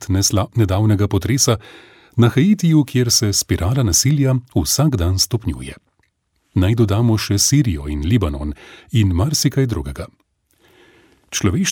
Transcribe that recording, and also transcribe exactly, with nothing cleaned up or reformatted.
neslab nedavnega potresa na Haitiju, kjer se spirala nasilja vsak dan stopnjuje. Naj dodamo še Sirijo in Libanon in marsikaj drugega. Človeštvo